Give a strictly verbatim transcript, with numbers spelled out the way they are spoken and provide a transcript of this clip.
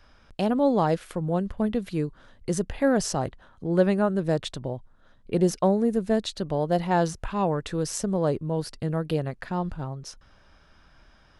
Animal life, from one point of view, is a parasite living on the vegetable. It is only the vegetable that has power to assimilate most inorganic compounds.